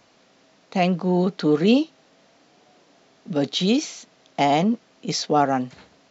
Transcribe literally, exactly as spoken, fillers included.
Tanguturi Verghese and Iswaran